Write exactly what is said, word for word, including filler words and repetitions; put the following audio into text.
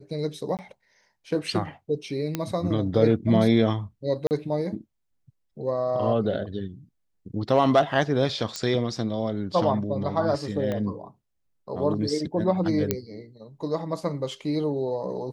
اتنين لبس بحر، شبشب، صح. كوتشيين مثلا، ونضارة ونضارة شمس، مية. ونضارة مية. اه ده وطبعا أساسي. وطبعا بقى الحاجات اللي هي الشخصية مثلا اللي هو الشامبو، ده معجون حاجة أساسية السنان. طبعا. معجون وبرضه إيه، كل السنان واحد الحاجات دي. ي- كل واحد مثلا بشكير و-